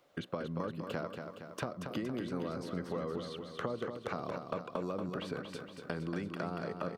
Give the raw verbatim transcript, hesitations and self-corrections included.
By market cap, top gamers in the last twenty-four hours, Project P O W up eleven percent, and Link Eye up